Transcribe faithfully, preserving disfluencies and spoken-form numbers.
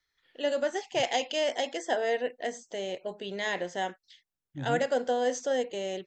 Lo que pasa es que hay que, hay que saber este, opinar, o sea, Ujú, ahora con todo esto de que el